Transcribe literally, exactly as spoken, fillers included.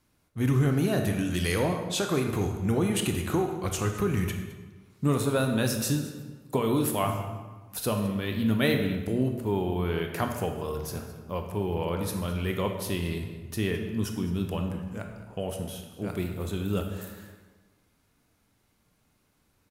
Vil du høre mere af det lyd, vi laver, så gå ind på nordjyske punktum d k og tryk på lyt. Nu har der så været en masse tid, går jeg ud fra, som I normalt vil bruge på kampforberedelse og på og ligesom at lægge op til, til at nu skulle I møde Brøndby, ja. Horsens, O B ja. og så videre.